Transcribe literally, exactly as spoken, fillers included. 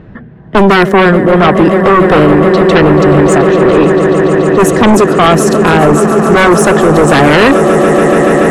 and therefore will not be open to turning to him sexually. This comes across as low sexual desire,